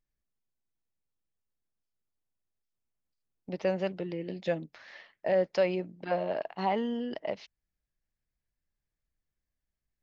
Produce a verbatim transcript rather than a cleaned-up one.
بتنزل بالليل الجيم. آه طيب، آه، هل